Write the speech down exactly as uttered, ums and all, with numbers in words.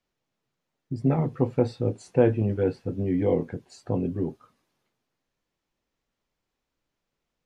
He is now a professor at State University of New York at Stony Brook.